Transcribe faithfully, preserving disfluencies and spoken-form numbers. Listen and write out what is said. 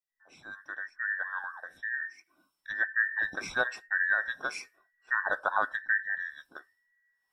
Iniciacions periòdiques sobre temàtiques genèriques.